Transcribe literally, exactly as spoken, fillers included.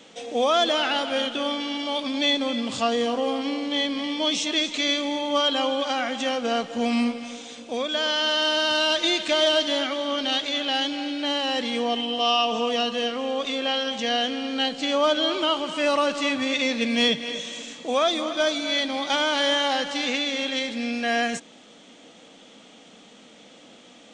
وَلَعَبْدٌ مُّؤْمِنٌ خَيْرٌ مِّن مُّشْرِكٍ وَلَوْ أَعْجَبَكُمْ أُولَٰئِكَ يَدْعُونَ إِلَى النَّارِ وَاللَّهُ يَدْعُو إِلَى الْجَنَّةِ وَالْمَغْفِرَةِ بِإِذْنِهِ وَيُبَيِّنُ آيَاتِهِ لِلنَّاسِ